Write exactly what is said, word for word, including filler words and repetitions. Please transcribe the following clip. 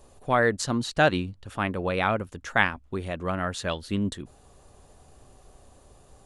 required some study to find a way out of the trap we had run ourselves into.